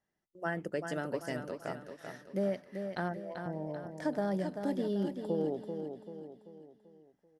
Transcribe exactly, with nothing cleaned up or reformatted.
ごまんえんとかいちまんごせんとか。で、あの、ただやっぱり、こう、